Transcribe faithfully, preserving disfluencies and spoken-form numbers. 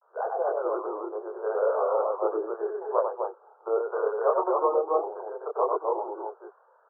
I can't really believe it, uh, but it's like, like, the, the government running one, it's a public home, it's just